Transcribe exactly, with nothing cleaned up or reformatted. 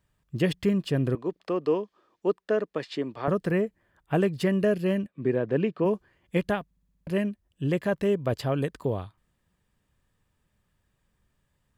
ᱡᱟᱥᱴᱤᱱ ᱪᱚᱱᱫᱨᱚᱜᱩᱯᱛᱚ ᱫᱚ ᱩᱛᱛᱚᱨᱼᱯᱚᱥᱪᱤᱢ ᱵᱷᱟᱨᱚᱛ ᱨᱮ ᱟᱞᱮᱠᱡᱟᱱᱰᱟᱨ ᱨᱮᱱ ᱵᱤᱨᱟᱹᱫᱟᱹᱞᱤ ᱠᱚ ᱮᱴᱟᱜ ᱯᱟᱹᱨᱤᱥ ᱨᱮᱱ ᱞᱮᱠᱟᱛᱮᱭ ᱵᱟᱪᱷᱟᱣ ᱞᱮᱫ ᱠᱚᱣᱟ ᱾